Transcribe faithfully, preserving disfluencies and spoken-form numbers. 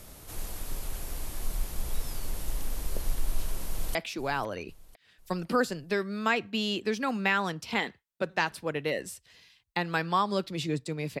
Sexuality from the person. There might be, there's no malintent, but that's what it is. And my mom looked at me, she goes, do me a favor.